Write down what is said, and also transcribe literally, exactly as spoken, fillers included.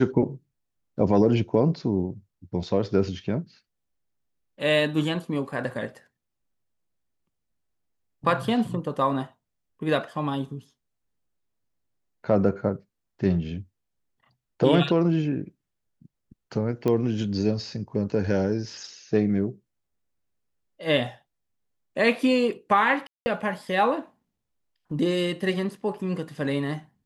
De co- É o valor de quanto o consórcio dessa de quinhentos? É duzentos mil cada carta. quatrocentos no total, né? Porque dá pra somar mais duas. Cada carta. Entendi. Então E é em torno de, então é em torno de duzentos e cinquenta reais, cem mil. é. É que parte a parcela de trezentos e pouquinho que eu te falei, né?